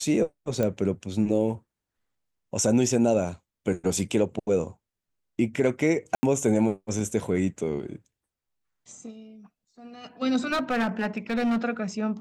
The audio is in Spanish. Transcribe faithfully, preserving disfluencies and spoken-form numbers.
Sí, o sea, pero pues no, o sea, no hice nada, pero sí que lo puedo. Y creo que ambos tenemos este jueguito, güey. Sí, suena, bueno, suena para platicar en otra ocasión